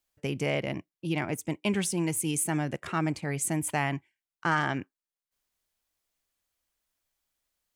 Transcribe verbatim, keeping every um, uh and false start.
they did. And, you know, it's been interesting to see some of the commentary since then. Um,